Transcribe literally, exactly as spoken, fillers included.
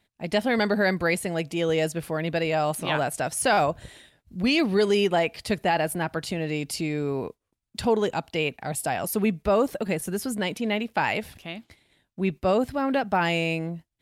I definitely remember her embracing like Delia's before anybody else and yeah. all that stuff. So we really like took that as an opportunity to totally update our style. So we both, okay, so this was nineteen ninety-five. Okay. We both wound up buying